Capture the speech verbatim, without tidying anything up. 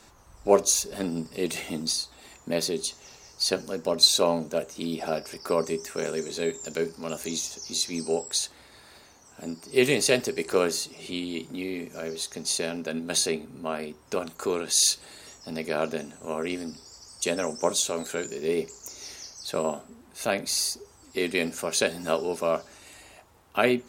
words in Adrian's message, simply Bird's song that he had recorded while he was out and about one of his, his wee walks. And Adrian sent it because he knew I was concerned in missing my dawn chorus in the garden, or even general bird song throughout the day. So thanks, Adrian, for sending that over. I